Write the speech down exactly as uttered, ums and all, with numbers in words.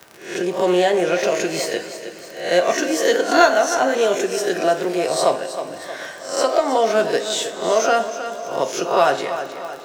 czyli pomijanie rzeczy oczywistych. Oczywistych dla nas, ale nieoczywistych dla drugiej osoby. Co to może być? Może po przykładzie.